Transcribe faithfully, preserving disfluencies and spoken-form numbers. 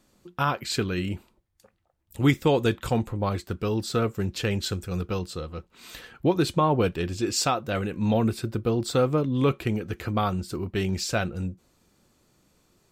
actually, we thought they'd compromised the build server and changed something on the build server. What this malware did is it sat there and it monitored the build server, looking at the commands that were being sent and